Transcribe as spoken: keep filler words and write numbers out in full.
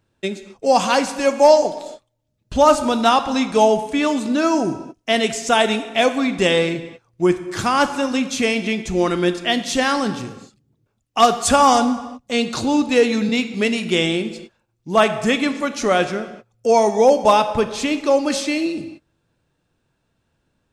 or heist their vaults. Plus, Monopoly Go feels new and exciting every day with constantly changing tournaments and challenges. A ton include their unique mini games like digging for treasure or a robot pachinko machine.